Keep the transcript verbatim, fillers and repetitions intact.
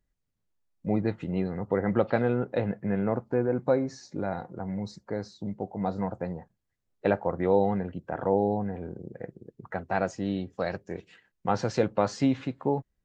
muy definido, ¿no? Por ejemplo, acá en el, en, en el norte del país la, la música es un poco más norteña. El acordeón, el guitarrón, el, el- el cantar así fuerte. Más hacia el Pacífico